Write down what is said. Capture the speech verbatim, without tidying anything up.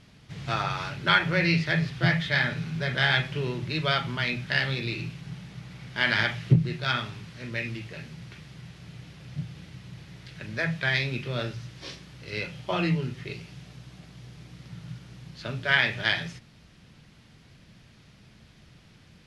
uh, not very satisfaction that I have to give up my family and I have to become a mendicant. At that time it was a horrible feeling. Sometimes I ask,